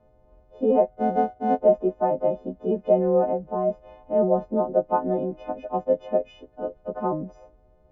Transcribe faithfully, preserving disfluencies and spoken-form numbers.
He had previously testified that he gave general advice and was not the partner in charge of the church accounts.